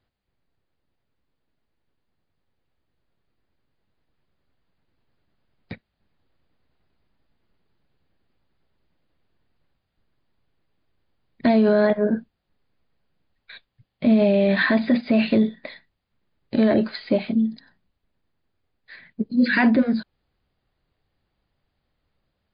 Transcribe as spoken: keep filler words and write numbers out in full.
ايوه ايوه. آه، حاسه الساحل. ايه رايك في الساحل؟ مفيش حد من